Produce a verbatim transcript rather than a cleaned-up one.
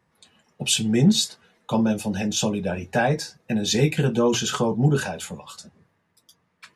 Op zijn minst kan men van hen solidariteit en een zekere dosis grootmoedigheid verwachten.